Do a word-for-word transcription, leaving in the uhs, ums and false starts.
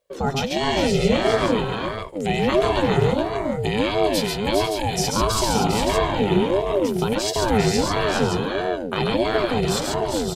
Funny stories. I don't know.